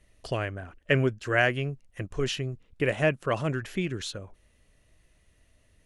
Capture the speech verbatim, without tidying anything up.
climb out, and with dragging and pushing, get ahead for a hundred feet or so.